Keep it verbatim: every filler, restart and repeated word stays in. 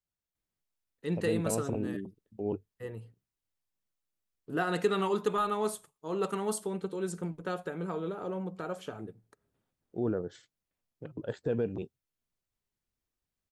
انت طب ايه انت مثلا مثلا قول. تاني؟ لا انا كده، انا قلت بقى انا وصفه، اقول لك انا وصفه وانت تقول اذا كنت بتعرف تعملها ولا لا، لو ما بتعرفش اعلمك. قول يا باشا، يلا اختبرني.